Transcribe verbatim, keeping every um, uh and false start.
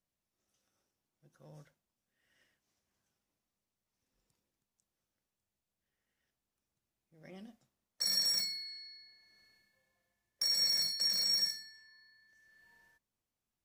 Record. You ringing it?